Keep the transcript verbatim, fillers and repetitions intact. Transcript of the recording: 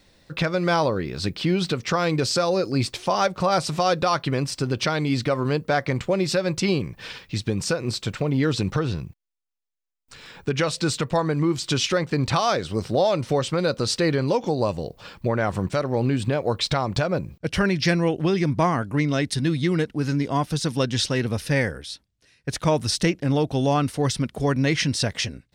Kevin Mallory is accused of trying to sell at least five classified documents to the Chinese government back in twenty seventeen. He's been sentenced to twenty years in prison. The Justice Department moves to strengthen ties with law enforcement at the state and local level. More now from Federal News Network's Tom Temin. Attorney General William Barr greenlights a new unit within the Office of Legislative Affairs. It's called the State and Local Law Enforcement Coordination Section.